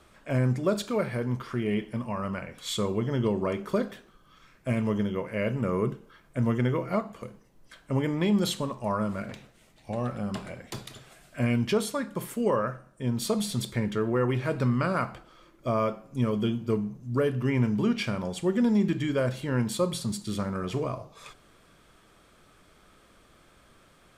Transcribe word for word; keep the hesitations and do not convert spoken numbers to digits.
And let's go ahead and create an R M A. So we're going to go right click and we're going to go add node and we're going to go output. And we're going to name this one R M A. R M A. And just like before in Substance Painter where we had to map uh, you know, the, the red, green, and blue channels, we're going to need to do that here in Substance Designer as well.